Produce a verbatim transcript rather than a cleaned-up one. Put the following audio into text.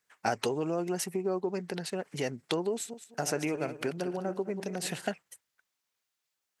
A todos los ha clasificado a Copa Internacional y en todos ha salido campeón de alguna Copa Internacional.